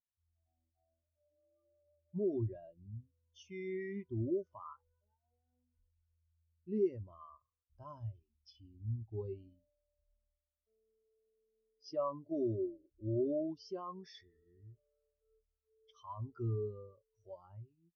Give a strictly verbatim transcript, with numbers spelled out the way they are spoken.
牧人驱毒返，烈马带秦归。相顾无相识，长歌怀